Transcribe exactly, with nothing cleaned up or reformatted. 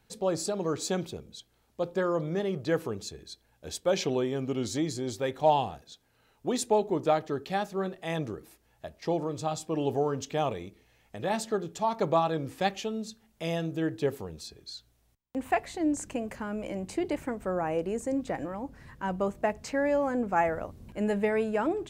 display similar symptoms, but there are many differences, especially in the diseases they cause. We spoke with Doctor Catherine Andriff at Children's Hospital of Orange County and asked her to talk about infections and their differences. Infections can come in two different varieties in general, uh, both bacterial and viral. In the very young